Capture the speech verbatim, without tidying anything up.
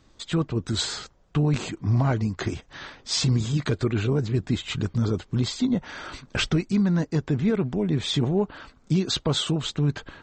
растет вот из той маленькой семьи, которая жила две тысячи лет назад в Палестине, что именно эта вера более всего и способствует